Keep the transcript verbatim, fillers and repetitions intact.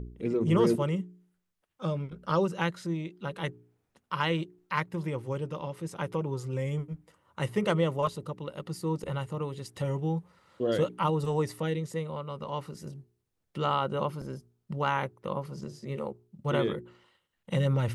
Is it You know what's really? funny? Um, I was actually like I I actively avoided The Office. I thought it was lame. I think I may have watched a couple of episodes and I thought it was just terrible. So Right. I was always fighting, saying, "Oh no, The Office is blah. The Office is whack. The Office is, you know, Yeah. whatever." And then my